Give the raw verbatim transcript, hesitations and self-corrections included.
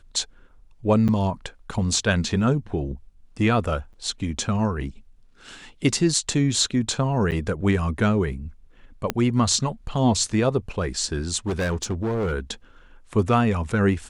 one marked Constantinople, the other Scutari. It is to Scutari that we are going, but we must not pass the other places without a word, for they are very